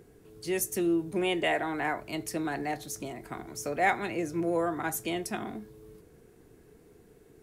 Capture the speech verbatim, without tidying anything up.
just to blend that on out into my natural skin tone. So that one is more my skin tone.